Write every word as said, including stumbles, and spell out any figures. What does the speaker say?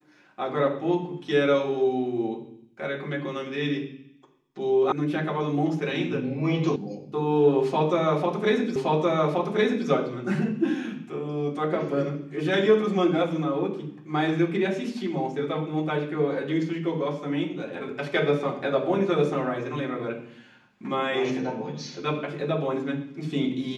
agora há pouco, que era o... Cara, como é que é o nome dele? O... Não tinha acabado o Monster ainda. Muito bom. Tô... Falta... Falta três episódios. Falta... Falta três episódios, mano. tô... tô acabando. Eu já li outros mangás do Naoki, mas eu queria assistir Monster. Eu tava com vontade, que eu... é de um estúdio que eu gosto também. Acho que é da, é da Bones ou da Sunrise, eu não lembro agora. Mas... Acho que é da Bones. É da, é da Bones, né? Enfim, e,